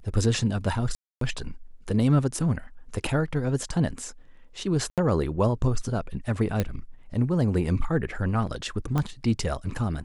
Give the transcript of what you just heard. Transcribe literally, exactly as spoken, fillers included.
the position of the house in question, the name of its owner, the character of its tenants. She was thoroughly well posted up in every item, and willingly imparted her knowledge with much detail and comment.